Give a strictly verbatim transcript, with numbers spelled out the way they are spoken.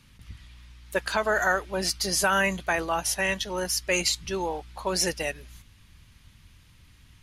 The cover art was designed by Los Angeles-based duo Koziden.